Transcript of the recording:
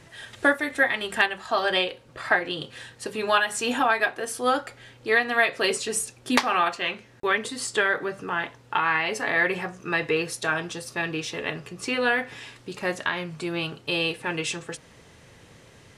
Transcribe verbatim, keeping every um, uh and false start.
Perfect for any kind of holiday party. So if you want to see how I got this look, you're in the right place. Just keep on watching. I'm going to start with my eyes. I already have my base done, just foundation and concealer, because I'm doing a foundation for